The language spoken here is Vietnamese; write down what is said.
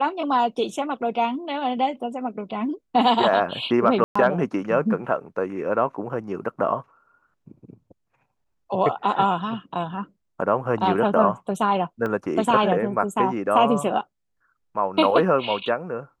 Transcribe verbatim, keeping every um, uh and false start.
lắm, nhưng mà chị sẽ mặc đồ trắng, nếu mà đấy tôi sẽ mặc đồ trắng. Dạ, chị mặc Mình đồ trắng thì chị nhớ cẩn thận, tại vì ở đó cũng hơi nhiều đất đỏ. Ủa, ờ à, à, ha, ờ ha. Ở đó cũng hơi nhiều à, đất thôi, đỏ. Thôi, tôi sai rồi. Nên là chị tôi có sai thể rồi, mặc tôi cái sai. gì đó sai thì sửa. Màu nổi hơn màu trắng nữa.